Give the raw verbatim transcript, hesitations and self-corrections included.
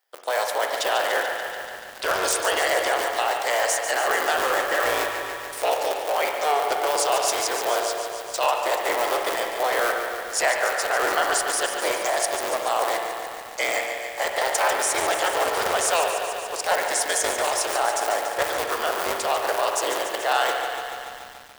The playoffs like a John here. During the spring, I had you on the podcast, and I remember a very focal point of the Bills offseason was talk that they were looking at player Zach Ertz, and I remember specifically asking you about it, and at that time, it seemed like everyone, including myself, was kind of dismissing Dawson Knox, and I definitely remember you talking about saying that the guy